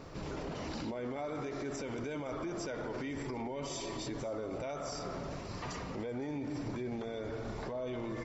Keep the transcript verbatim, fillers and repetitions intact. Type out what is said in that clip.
mai mare decât să vedem atâția copii frumoși și talentați venind din Coaiul